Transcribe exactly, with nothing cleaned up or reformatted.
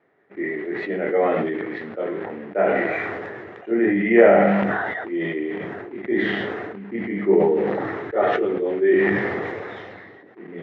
que recién acaban de presentar los comentarios. Yo les diría que este es un típico caso en donde